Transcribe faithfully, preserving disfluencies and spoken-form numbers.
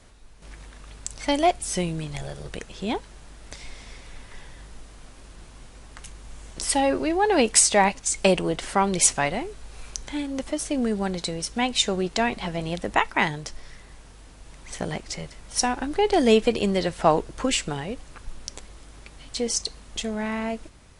So let's zoom in a little bit here. So we want to extract Edward from this photo, and the first thing we want to do is make sure we don't have any of the background selected. So I'm going to leave it in the default push mode. Just drag